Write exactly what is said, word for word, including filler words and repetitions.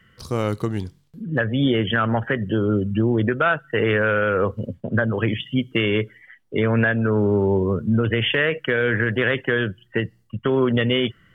euh, commune. La vie est généralement faite de, de haut et de bas. C'est, euh, on a nos réussites et, et on a nos, nos échecs. Je dirais que c'est plutôt une année